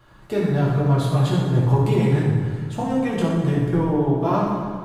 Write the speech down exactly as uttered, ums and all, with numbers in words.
했겠느냐 그런 말씀을 하셨는데 거기에는 송영길 전 대표가